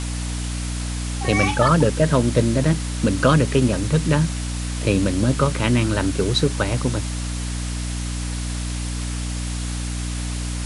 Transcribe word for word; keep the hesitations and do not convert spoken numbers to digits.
Thì mình có được cái thông tin đó đó, mình có được cái nhận thức đó, thì mình mới có khả năng làm chủ sức khỏe của mình.